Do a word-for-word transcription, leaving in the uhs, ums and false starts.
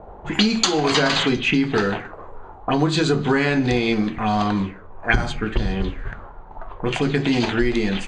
Equal was actually cheaper, um, which is a brand name um, aspartame. Let's look at the ingredients.